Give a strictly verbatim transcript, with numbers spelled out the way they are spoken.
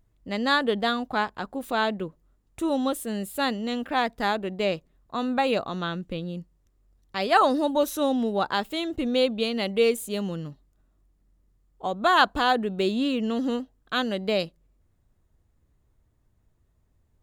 Nana Addo Dankwa Akufo-Addo tuu mu sensan ne nkrataa do dɛ ɔmbɛyɛ ɔmanpanyin. Ayɛ wo ho bosom mu wɔ afe mpem abien na aduosia mu no, ɔbaa Paado beyii no ho ano dɛ